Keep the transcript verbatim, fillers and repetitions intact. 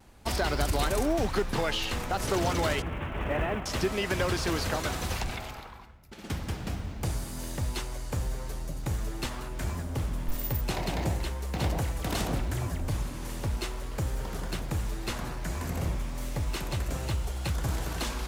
Out of that line. Ooh, good push. That's the one way. And Ent didn't even notice it was coming.